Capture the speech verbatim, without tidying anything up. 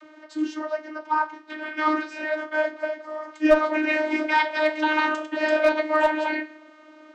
Too short like in the pocket, didn't notice it in the backpack. Yeah, I'm in the backpack, I don't care about the ground.